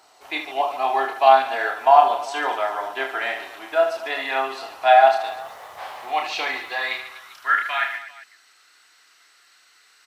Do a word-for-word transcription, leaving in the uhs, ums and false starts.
People want to know where to find their model and serial number on different engines. We've done some videos in the past, and we want to show you today where to find your